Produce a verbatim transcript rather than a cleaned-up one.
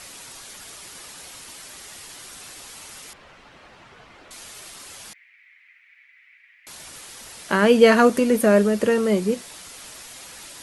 Ah, ¿y ya has utilizado el metro de Medellín?